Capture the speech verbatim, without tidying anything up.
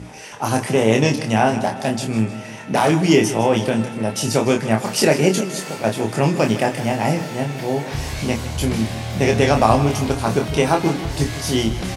아 그래 애는 그냥 약간 좀 날 위해서 이건 그냥 지적을 그냥 확실하게 해주고 싶어가지고 그런 거니까 그냥 아유 그냥 뭐 그냥 좀 내가 내가 마음을 좀 더 가볍게 하고 듣지